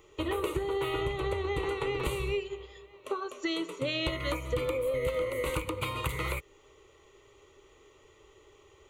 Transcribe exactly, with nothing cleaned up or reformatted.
Bosses here to stay.